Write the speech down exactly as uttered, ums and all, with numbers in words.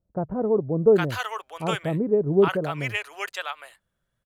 ᱠᱟᱛᱷᱟ ᱨᱚᱲ ᱵᱚᱱᱫᱚᱭ ᱢᱮ ᱟᱨ ᱠᱟᱹᱢᱤ ᱨᱮ ᱨᱩᱣᱟᱹᱲ ᱪᱟᱞᱟᱜ ᱢᱮ।